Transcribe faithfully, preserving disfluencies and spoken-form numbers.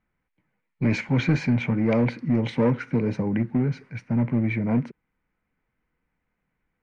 Les fosses sensorials i els solcs de les aurícules estan aprovisionats